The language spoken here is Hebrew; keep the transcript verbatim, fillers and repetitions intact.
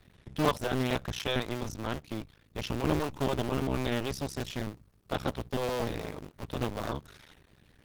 פיתוח זה היה נהיה קשה עם הזמן, כי יש המון המון קוד, המון המון ריסורסס שהם תחת אותו, אותו דבר.